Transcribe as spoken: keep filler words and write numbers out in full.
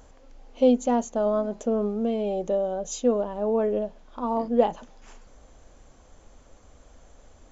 He just wanted to make sure I was all right.